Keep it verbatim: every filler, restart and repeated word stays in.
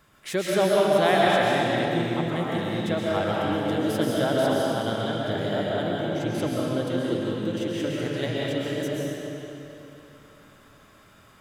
क्षक जावपाक जाय आशिल्लें देखून आपणे दिल्लीच्या भारतीय जनसंचार संस्थानांतल्यान जायरात आनी भौशीक संबंदांचेर पदव्युत्तर शिक्षण घेतलें अशें ताणें सांगलें.